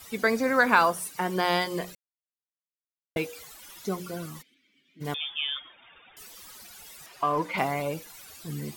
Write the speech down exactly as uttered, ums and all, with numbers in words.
He brings her to her house, and then, like, don't go. No. Okay. And they